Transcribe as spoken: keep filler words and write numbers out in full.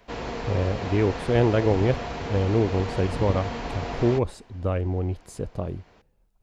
Det är också enda gången någon sägs vara Kapos Daimonitsetai,